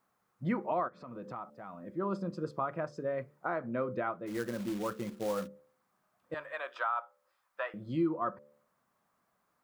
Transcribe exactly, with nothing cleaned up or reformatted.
You are some of the top talent. If you're listening to this podcast today, I have no doubt that you're going to be working for in, in a job that you are